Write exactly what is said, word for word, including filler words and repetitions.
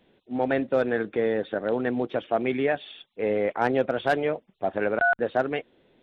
un momento en el que se reúnen muchas familias eh, año tras año para celebrar el desarme